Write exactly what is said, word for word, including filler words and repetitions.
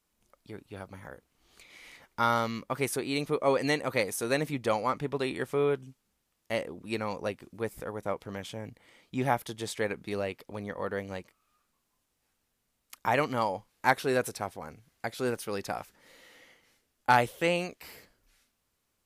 you you have my heart. Um, okay, so eating food. Oh, and then, okay, so then if you don't want people to eat your food, uh, you know, like with or without permission, you have to just straight up be like, when you're ordering, like, I don't know. Actually, that's a tough one. Actually, that's really tough. I think